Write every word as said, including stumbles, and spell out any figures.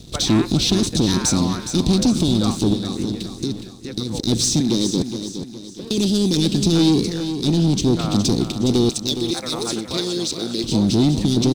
to a short-term a pentaphone for I've seen guys like at home, and I can tell you, I know how much work it can take, whether it's every day pairs or making dream projects.